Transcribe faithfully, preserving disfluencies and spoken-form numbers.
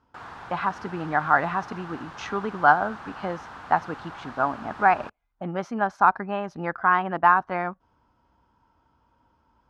It has to be in your heart. It has to be what you truly love, because that's what keeps you going. Right. And missing those soccer games when you're crying in the bathroom,